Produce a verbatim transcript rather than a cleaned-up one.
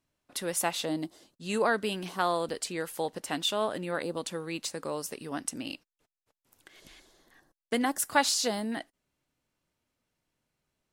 to a session, you are being held to your full potential and you are able to reach the goals that you want to meet. The next question